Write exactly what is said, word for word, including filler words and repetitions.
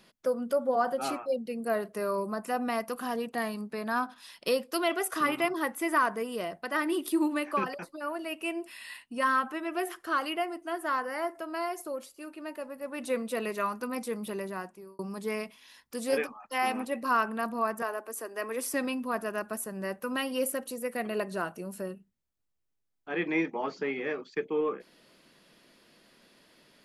तुम तो बहुत अच्छी हाँ। पेंटिंग करते हो। मतलब मैं तो खाली टाइम पे ना, एक तो मेरे पास खाली हम्म। टाइम हद से ज्यादा ही है, पता नहीं क्यों। मैं कॉलेज में हूँ लेकिन यहाँ पे मेरे पास खाली टाइम इतना ज्यादा है, तो मैं सोचती हूँ कि मैं कभी कभी जिम चले जाऊँ, तो मैं जिम चले जाती हूँ। मुझे तुझे अरे तो वाह। पता है, हाँ। मुझे भागना बहुत ज्यादा पसंद है, मुझे स्विमिंग बहुत ज्यादा पसंद है, तो मैं ये सब चीजें करने लग जाती हूँ फिर। अरे नहीं, बहुत सही है उससे तो।